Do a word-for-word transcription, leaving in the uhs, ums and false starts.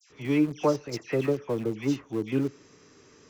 Viewing points extended from the bridge were built